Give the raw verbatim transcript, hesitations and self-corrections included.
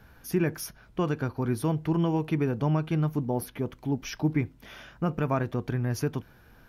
Силекс, додека Хоризонт Турново ќе биде домаќин на фудбалскиот клуб Шкупи. Надпреварите од тринаесеттото